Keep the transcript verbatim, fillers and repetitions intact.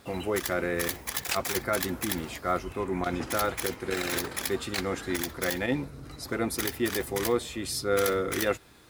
convoi care a plecat din Timiș ca ajutor umanitar către vecinii noștri ucraineni. Sperăm să le fie de folos și să îi ajutăm.